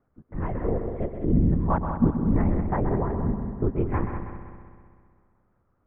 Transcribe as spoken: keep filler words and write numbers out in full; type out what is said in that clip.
ถ่ายรูปเช็คอินฮอตฮิตในไต้หวันดูสิครับ